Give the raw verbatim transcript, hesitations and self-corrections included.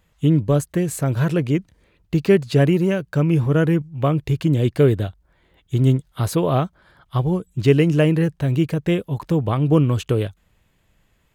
ᱤᱧ ᱵᱟᱥᱛᱮ ᱥᱟᱸᱜᱷᱟᱨ ᱞᱟᱹᱜᱤᱫ ᱴᱤᱠᱤᱴ ᱡᱟᱹᱨᱤ ᱨᱮᱭᱟᱜ ᱠᱟᱹᱢᱤ ᱦᱚᱨᱟ ᱨᱮ ᱵᱟᱝ ᱴᱷᱤᱠᱤᱧ ᱟᱹᱭᱠᱟᱹᱣ ᱮᱫᱟ; ᱤᱧᱤᱧ ᱟᱥᱚᱜᱼᱟ ᱟᱵᱚ ᱡᱮᱞᱮᱧ ᱞᱟᱭᱤᱱ ᱨᱮ ᱛᱟᱸᱜᱤ ᱠᱟᱛᱮ ᱚᱠᱛᱚ ᱵᱟᱝ ᱵᱚᱱ ᱱᱚᱥᱴᱚᱭᱟ ᱾